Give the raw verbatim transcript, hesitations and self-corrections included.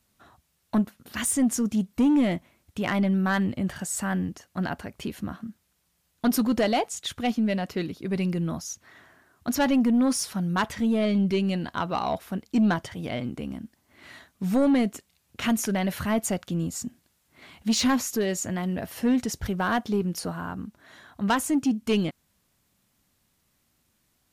Und was sind so die Dinge, die einen Mann interessant und attraktiv machen? Und zu guter Letzt sprechen wir natürlich über den Genuss. Und zwar den Genuss von materiellen Dingen, aber auch von immateriellen Dingen. Womit kannst du deine Freizeit genießen? Wie schaffst du es, ein erfülltes Privatleben zu haben? Und was sind die Dinge,